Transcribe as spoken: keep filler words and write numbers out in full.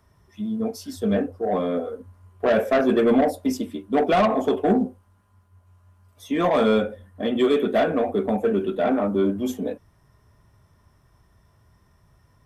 puis donc six semaines pour, euh, pour la phase de développement spécifique. Donc là, on se retrouve sur euh, une durée totale, donc quand on fait le total, hein, de douze semaines.